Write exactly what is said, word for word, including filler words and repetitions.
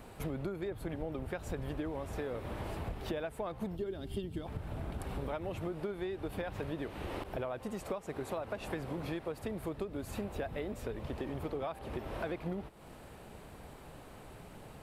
Je me devais absolument de vous faire cette vidéo, hein, c'est euh, qui est à la fois un coup de gueule et un cri du cœur. Donc vraiment, je me devais de faire cette vidéo. Alors la petite histoire, c'est que sur la page Facebook, j'ai posté une photo de Cynthia Haynes, qui était une photographe qui était avec nous